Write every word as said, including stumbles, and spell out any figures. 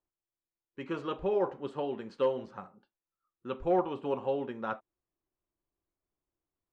Because Laporte was holding Stone's hand. Laporte was the one holding that